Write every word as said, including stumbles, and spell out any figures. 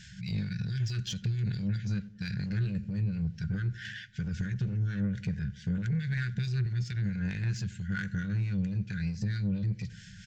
لحظة شيطان أو لحظة جلت منه تمام، فدفعته إن هو يعمل كده. فلما بيعتذر مثلا أنا آسف وحقك عليا واللي أنت عايزاه واللي أنت